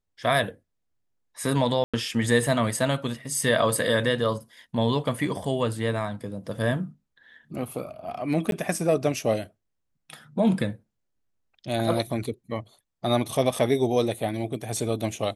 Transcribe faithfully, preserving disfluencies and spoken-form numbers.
مش عارف. حسيت الموضوع مش مش زي ثانوي ثانوي كنت تحس، او س- اعدادي قصدي، الموضوع كان فيه اخوة زيادة عن كده، انت فاهم. ف- ممكن تحس ده قدام شويه. ممكن. يعني انا كنت انا متخرج خريج وبقول لك يعني ممكن تحس ده قدام شويه.